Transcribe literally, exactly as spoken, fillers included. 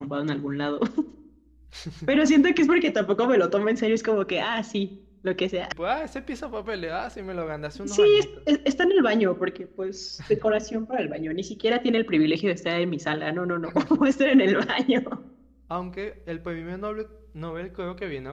en algún lado. Pero siento que es porque tampoco me lo tomo en serio, es como que, ah, sí, lo que sea. Pues, ah, ese piso de papel, ah, sí me lo gané hace unos años. Sí, es, está en el baño, porque, pues, decoración para el baño. Ni siquiera tiene el privilegio de estar en mi sala, no, no, no, puede estar en el baño. Aunque el Premio Nobel, Nobel creo que viene